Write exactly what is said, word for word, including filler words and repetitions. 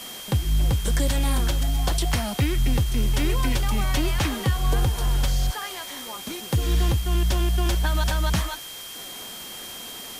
Look at her now, what's your problem?